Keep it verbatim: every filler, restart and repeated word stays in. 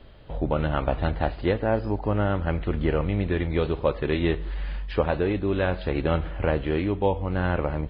خوبان هموطن تسلیت عرض بکنم. همینطور گرامی می‌داریم یاد و خاطره شهدای دولت، شهیدان رجایی و باهنر و همینطور